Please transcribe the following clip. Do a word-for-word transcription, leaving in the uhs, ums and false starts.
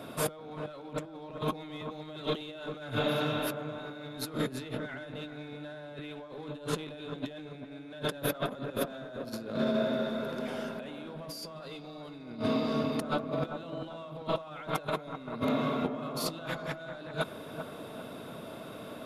تُوَفَّوْنَ أُجُورَكُمْ يَوْمَ الْقِيَامَةِ فَمَنْ زُحْزِحَ عَنِ النَّارِ وَأُدْخِلَ الْجَنَّةَ فَقَدْ فَازَ. أيها الصائمون، تقبل الله طاعتكم وأصلح حالكم